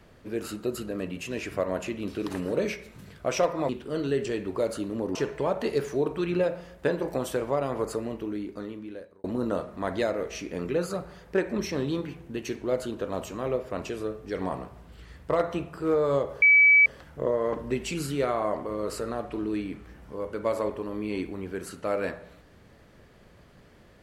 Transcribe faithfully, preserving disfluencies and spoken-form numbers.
Universității de Medicină și Farmacie din Târgu Mureș, așa cum am în legea educației numărul și toate eforturile pentru conservarea învățământului în limbile română, maghiară și engleză, precum și în limbi de circulație internațională, franceză, germană. Practic, decizia Senatului pe baza autonomiei universitare